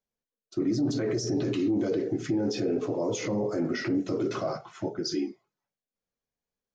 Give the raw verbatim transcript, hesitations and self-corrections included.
Zu diesem Zweck ist in der gegenwärtigen Finanziellen Vorausschau ein bestimmter Betrag vorgesehen.